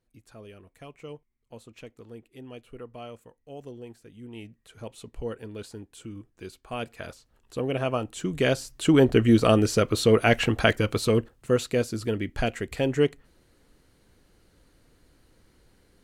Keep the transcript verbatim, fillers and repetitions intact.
Italiano Calcio. Also check the link in my Twitter bio for all the links that you need to help support and listen to this podcast. So I'm going to have on two guests, two interviews on this episode, action-packed episode. First guest is going to be Patrick Kendrick.